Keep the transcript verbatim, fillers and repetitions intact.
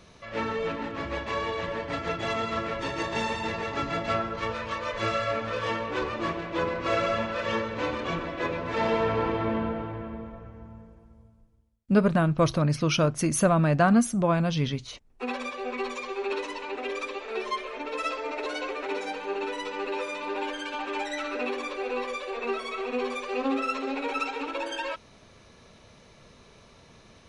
Dobar dan, poštovani slušaoci. Sa vama je danas Bojana Žižić.